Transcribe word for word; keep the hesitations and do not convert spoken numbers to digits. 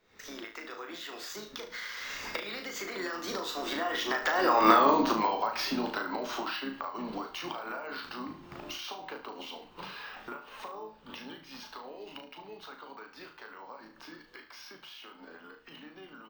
Il était de religion sikh et il est décédé lundi dans son village natal en Inde, mort accidentellement fauché par une voiture à l'âge de cent quatorze ans. La fin d'une existence dont tout le monde s'accorde à dire qu'elle aura été exceptionnelle. Il est né le